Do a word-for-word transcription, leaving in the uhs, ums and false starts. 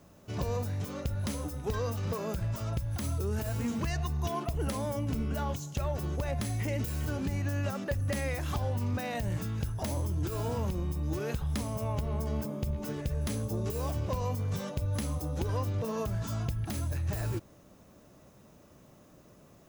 Oh, whoa, whoa. Have you ever gone alone and lost your way in the middle of the day? Oh man, on your way home. Whoa, whoa, whoa. Have you